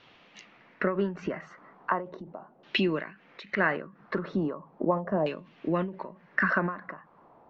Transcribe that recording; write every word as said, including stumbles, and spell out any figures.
Provincias: Arequipa, Piura, Chiclayo, Trujillo, Huancayo, Huánuco, Cajamarca.